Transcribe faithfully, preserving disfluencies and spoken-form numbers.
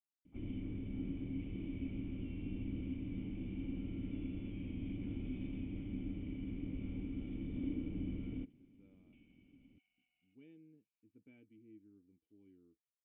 When is the bad behavior of the employer